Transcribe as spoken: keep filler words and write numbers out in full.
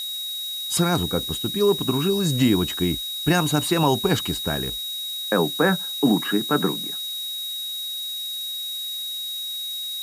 Сразу, как поступила, подружилась с девочкой. Прям совсем ЛПшки стали. ЛП — лучшие подруги.